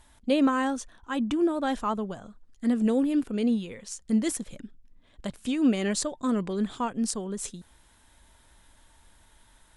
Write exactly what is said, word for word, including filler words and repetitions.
Nay, Myles, I do know thy father well, and have known him for many years, and this of him, that few men are so honourable in heart and soul as he.